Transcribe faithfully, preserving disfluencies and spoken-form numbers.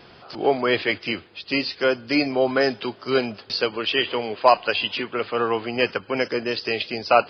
Omul efectiv. Știți că din momentul când săvârșește omul fapta și circulă fără rovinetă până când este înștiințat,